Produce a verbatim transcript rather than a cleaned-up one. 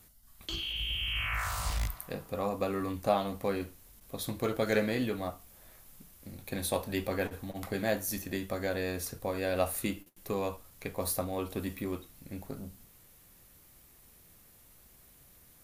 Eh, però è bello lontano, poi posso un po' ripagare meglio, ma mm, che ne so, ti devi pagare comunque i mezzi, ti devi pagare se poi è l'affitto che costa molto di più. in que-